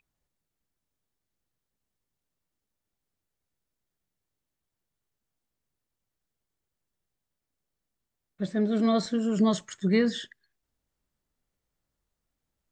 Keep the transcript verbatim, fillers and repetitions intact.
Depois temos os nossos, os nossos portugueses.